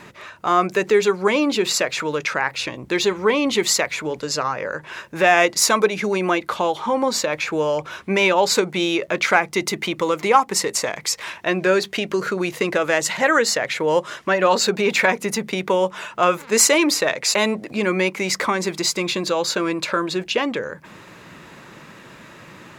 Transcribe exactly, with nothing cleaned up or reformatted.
um, that there's a range of sexual attraction. There's a range of sexual desire, that somebody who we might call homosexual may also be attracted to people of the opposite sex. And those people who we think of as heterosexual might also be attracted to people of the same sex, and, you know, make these kinds of distinctions also in terms of gender.